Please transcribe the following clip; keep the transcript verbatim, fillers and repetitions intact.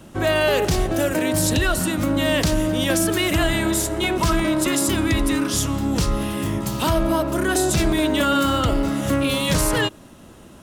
Теперь дарить слезы мне, я смиряюсь, не бойтесь, выдержу. Папа, прости меня.